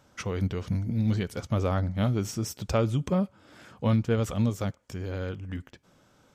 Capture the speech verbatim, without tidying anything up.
scheuen dürfen, muss ich jetzt erstmal sagen. Ja, das ist total super und wer was anderes sagt, der lügt.